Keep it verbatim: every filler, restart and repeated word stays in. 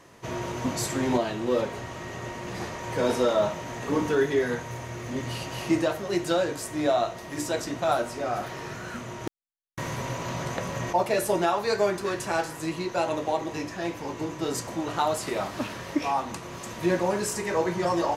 streamlined look. Because uh, Gunther here, he, he definitely digs the uh, these sexy pads, yeah. Okay, so now we are going to attach the heat pad on the bottom of the tank for Gunther's cool house here. Um, we are going to stick it over here on the